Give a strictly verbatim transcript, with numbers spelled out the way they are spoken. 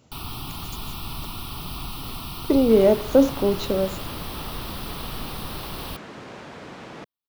Привет, соскучилась.